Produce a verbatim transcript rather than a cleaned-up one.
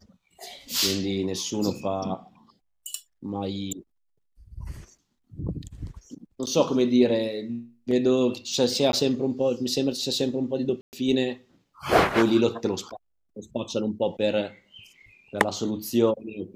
quindi nessuno fa mai, non so come dire, vedo che ci sia sempre un po', mi sembra ci sia sempre un po' di doppio fine, poi lì lo, te lo, spa- lo spacciano un po' per, per la soluzione,